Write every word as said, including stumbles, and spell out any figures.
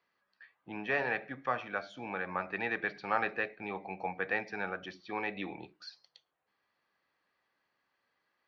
In genere è più facile assumere e mantenere personale tecnico con competenze nella gestione di Unix.